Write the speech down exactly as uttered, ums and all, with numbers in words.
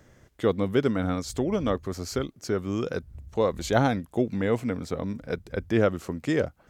gjort noget ved det, men han har stolet nok på sig selv til at vide, at prøv at, hvis jeg har en god mavefornemmelse om, at, at det her vil fungere,